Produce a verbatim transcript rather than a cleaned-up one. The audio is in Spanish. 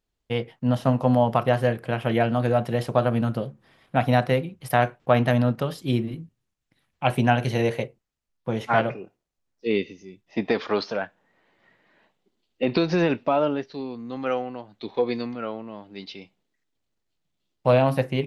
Eh, no son como partidas del Clash Royale, ¿no? Que duran tres o cuatro minutos. Imagínate estar cuarenta minutos y al final que se deje. Pues Ah, claro. claro. Sí, sí, sí. Sí te frustra. Entonces el paddle es tu número uno, tu hobby número uno, Dinchi. Podemos decir